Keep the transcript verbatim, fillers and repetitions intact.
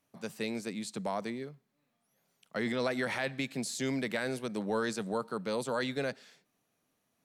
the things that used to bother you? Are you gonna let your head be consumed again with the worries of work or bills? Or are you gonna